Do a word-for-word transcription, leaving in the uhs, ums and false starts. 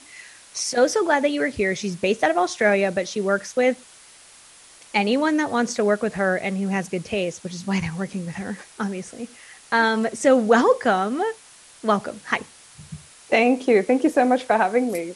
So, so glad that you were here. She's based out of Australia, but she works with anyone that wants to work with her and who has good taste, which is why they're working with her, obviously. Um, so welcome. Welcome. Hi. Thank you. Thank you so much for having me.